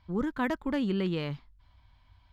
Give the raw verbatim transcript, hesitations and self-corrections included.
ஒரு கடை கூட இல்லையே.